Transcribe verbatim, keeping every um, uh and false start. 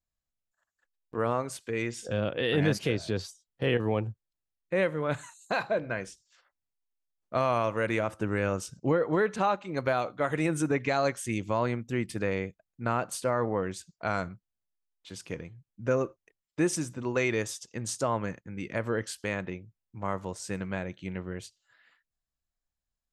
Wrong space. Uh, in this case, just, hey, everyone. Hey, everyone. Nice. Oh, already off the rails. We're we're talking about Guardians of the Galaxy Volume three today, not Star Wars. Um, just kidding. The this is the latest installment in the ever expanding Marvel Cinematic Universe.